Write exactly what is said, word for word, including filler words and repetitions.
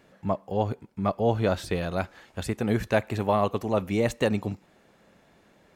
mä, oh, mä ohjasin siellä, ja sitten yhtäkkiä se vaan alkoi tulla viestiä niin kuin